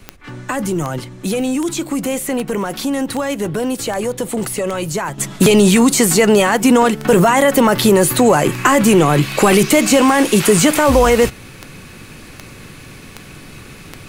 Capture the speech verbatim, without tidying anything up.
Adinol, jeni ju që kujdeseni për makinën tuaj dhe bëni që ajo të funksionoj gjatë. Jeni ju që zgjedhni Adinol për vajrat e makinës tuaj. Adinol, kualitet gjerman i të gjitha llojeve.